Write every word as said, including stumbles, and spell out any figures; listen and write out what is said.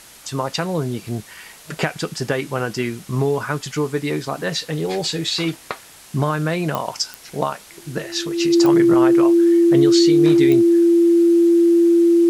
to my channel, and you can be kept up to date when I do more how to draw videos like this. And you'll also see my main art like this, which is Tommy Bridewell, and you'll see me doing